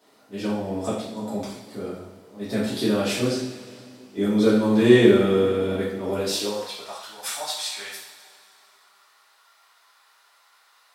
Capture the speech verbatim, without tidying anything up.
Les gens ont rapidement compris qu'on était impliqués dans la chose. Et on nous a demandé, euh, avec nos relations un petit peu partout en France, puisque